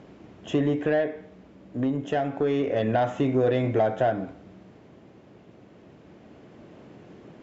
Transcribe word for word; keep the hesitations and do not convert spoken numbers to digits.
Chili Crab, Min Chiang Kueh and Nasi Goreng Belacan.